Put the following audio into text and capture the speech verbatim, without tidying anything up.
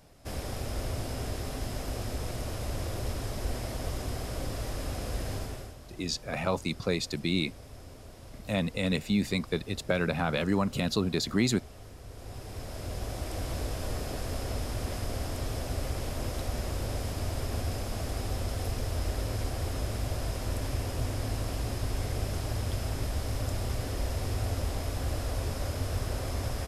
Is a healthy place to be. And and if you think that it's better to have everyone cancel who disagrees with